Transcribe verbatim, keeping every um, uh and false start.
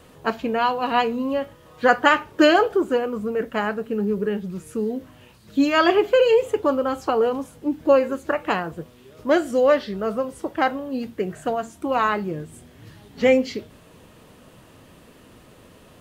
Afinal, a rainha já está há tantos anos no mercado aqui no Rio Grande do Sul, que ela é referência quando nós falamos em coisas para casa. Mas hoje nós vamos focar num item, que são as toalhas. Gente,